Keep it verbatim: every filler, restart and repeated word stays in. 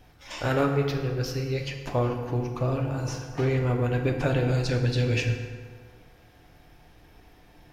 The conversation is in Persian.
الان میتونه مثل یک پارکورکار از روی موانع بپره و جابجا بشه.